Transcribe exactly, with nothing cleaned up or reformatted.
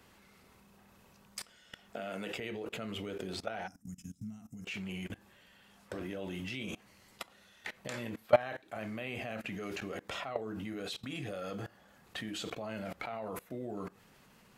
Uh, and the cable it comes with is that, which is not what you need for the L D G. And in fact, I may have to go to a powered U S B hub to supply enough power for